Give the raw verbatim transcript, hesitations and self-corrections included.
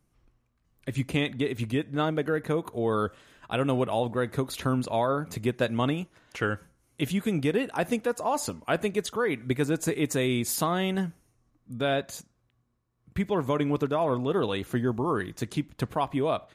If you can't get, if you get denied by Greg Koch, or I don't know what all of Greg Koch's terms are to get that money. Sure. If you can get it, I think that's awesome. I think it's great because it's a, it's a sign that people are voting with their dollar, literally, for your brewery to keep to prop you up.